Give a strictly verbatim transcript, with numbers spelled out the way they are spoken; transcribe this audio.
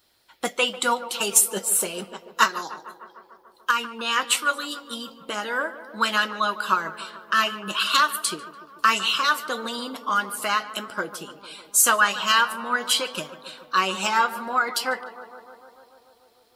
but they don't taste the same at all. I naturally eat better when I'm low carb. I have to. I have to lean on fat and protein. So I have more chicken. I have more turkey.